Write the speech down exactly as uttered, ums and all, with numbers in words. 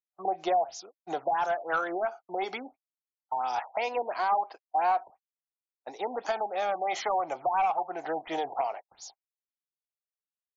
I'm going to guess Nevada area, maybe, uh, hanging out at an independent M M A show in Nevada, hoping to drink gin and tonics.